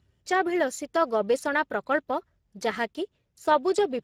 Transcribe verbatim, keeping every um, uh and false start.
ଉଚ୍ଚାଭିଳଷିତ ଗବେଷଣା ପ୍ରକଳ୍ପ ଯାହାକି ସବୁଜ